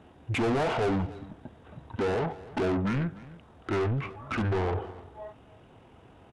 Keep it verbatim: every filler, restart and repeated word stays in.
Jawaharlal, Gauri and Kumar.